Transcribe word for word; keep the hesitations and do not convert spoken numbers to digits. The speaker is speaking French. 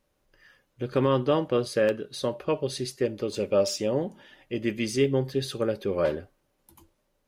Le commandant possède son propre système d'observation et de visée monté sur la tourelle.